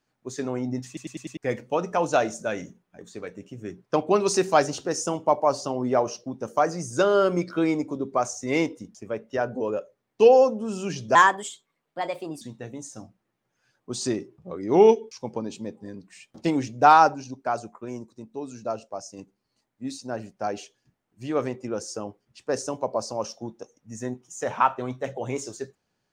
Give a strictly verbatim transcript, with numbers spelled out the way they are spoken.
você não identifica o que é que pode causar isso daí. Aí você vai ter que ver. Então, quando você faz inspeção, palpação e ausculta, faz o exame clínico do paciente, você vai ter agora todos os dados para definir sua intervenção. Você avaliou os componentes mecânicos, tem os dados do caso clínico, tem todos os dados do paciente, viu os sinais vitais, viu a ventilação, inspeção, palpação, ausculta, dizendo que isso é rápido, é uma intercorrência, você